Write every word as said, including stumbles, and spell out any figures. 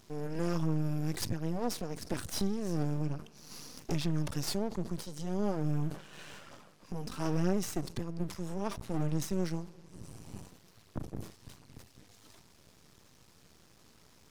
leur euh, expérience, leur expertise, euh, voilà. Et j'ai l'impression qu'au quotidien, euh, mon travail, c'est de perdre le pouvoir pour le laisser aux gens.